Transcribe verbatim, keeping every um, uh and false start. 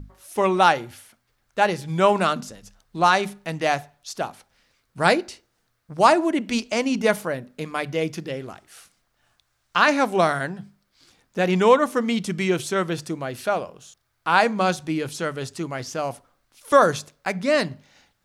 for life. That is no nonsense. Life and death stuff, right? Why would it be any different in my day-to-day life? I have learned that in order for me to be of service to my fellows, I must be of service to myself first. Again,